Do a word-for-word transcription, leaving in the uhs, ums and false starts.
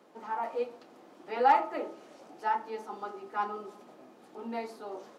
धारा एक बेलायतकै जातीय सम्बन्धी कानुन उन्नाइस सौ